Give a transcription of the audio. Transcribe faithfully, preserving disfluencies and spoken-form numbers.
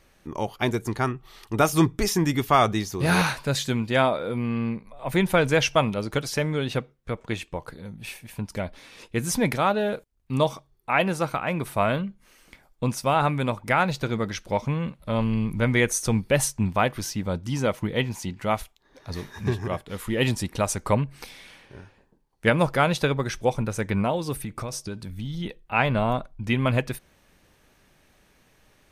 auch einsetzen kann. Und das ist so ein bisschen die Gefahr, die ich so Ja, sehe. Das stimmt. Ja, ähm, auf jeden Fall sehr spannend. Also Curtis Samuel, ich habe hab richtig Bock. Ich, ich finde es geil. Jetzt ist mir gerade noch eine Sache eingefallen. Und zwar haben wir noch gar nicht darüber gesprochen, ähm, wenn wir jetzt zum besten Wide Receiver dieser Free Agency Draft, also nicht Draft, äh, Free Agency Klasse kommen. Ja. Wir haben noch gar nicht darüber gesprochen, dass er genauso viel kostet wie einer, den man hätte